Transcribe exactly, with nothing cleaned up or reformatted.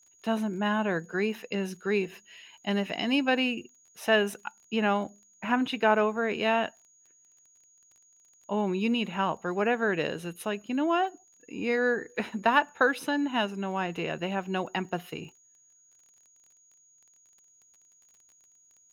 It doesn't matter. Grief is grief. And if anybody says, uh, you know, "Haven't you got over it yet?" "Oh, you need help," or whatever it is, it's like, you know what? You're that person has no idea. They have no empathy.